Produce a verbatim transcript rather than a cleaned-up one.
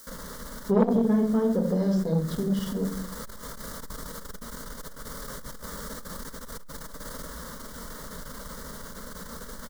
Where can I find the best and kinship?